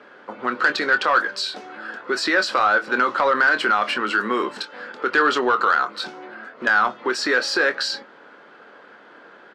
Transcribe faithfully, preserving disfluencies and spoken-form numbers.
when printing their targets. With C S five, the no color management option was removed, but there was a workaround. Now, with C S six,